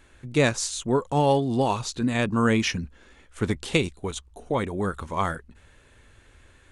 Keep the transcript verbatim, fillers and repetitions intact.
Guests were all lost in admiration, for the cake was quite a work of art.